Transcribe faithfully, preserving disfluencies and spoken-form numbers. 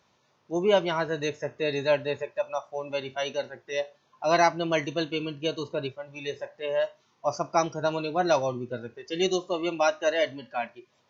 वो भी आप यहाँ से देख सकते हैं, रिजल्ट देख सकते हैं, अपना फ़ोन वेरीफाई कर सकते हैं। अगर आपने मल्टीपल पेमेंट किया तो उसका रिफंड भी ले सकते हैं और सब काम खत्म होने के बाद लॉग आउट भी कर सकते हैं। चलिए दोस्तों, अभी हम बात कर रहे हैं एडमिट कार्ड की।